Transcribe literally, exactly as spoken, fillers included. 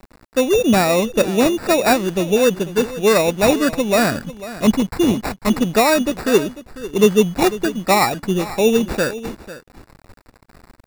For we know that whensoever the lords of this world labor to learn, and to teach, and to guard the truth, it is a gift of God to His holy church.